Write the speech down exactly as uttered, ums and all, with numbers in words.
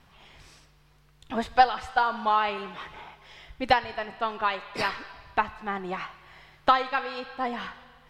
Voisi pelastaa maailman. Mitä niitä nyt on kaikkia? Batman ja Taikaviitta ja